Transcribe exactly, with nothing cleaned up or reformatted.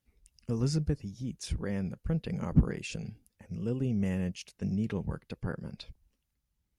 Elizabeth Yeats ran the printing operation, and Lilly managed the needlework department.